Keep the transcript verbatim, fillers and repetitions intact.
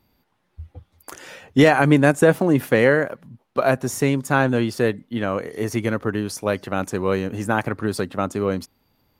Yeah, I mean, that's definitely fair. But at the same time, though, you said, you know, is he going to produce like Javonte Williams? He's not going to produce like Javonte Williams.